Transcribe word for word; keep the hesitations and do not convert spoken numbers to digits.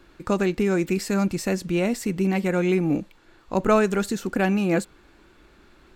Δελτίο ειδήσεων της Ες Μπι Ες η Ντίνα Γερολίμου. Ο πρόεδρος της Ουκρανίας,